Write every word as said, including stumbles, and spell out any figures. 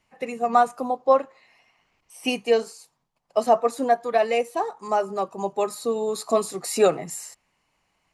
caracteriza más como por sitios, o sea, por su naturaleza, más no como por sus construcciones.